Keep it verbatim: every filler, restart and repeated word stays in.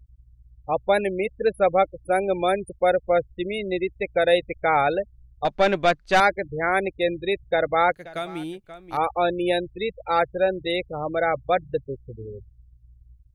अपन मित्र सभक संग मंच पर पश्चिमी नृत्य करैत काल अपन बच्चाक ध्यान केंद्रित करबाक कमी आ अनियंत्रित आचरण देख हमरा बड्ड दुख भेल।